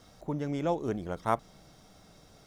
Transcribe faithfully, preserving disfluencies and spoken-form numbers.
คุณยังมีโรคอื่นอีกเหรอครับ